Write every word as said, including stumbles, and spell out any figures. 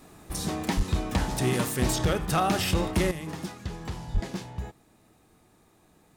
Tí a fin scotáisiil céin